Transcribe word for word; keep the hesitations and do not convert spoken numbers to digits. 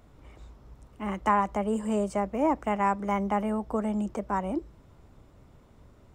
তাড়াতাড়ি হয়ে যাবে। আপনারা ব্লেন্ডারেও করে নিতে পারেন।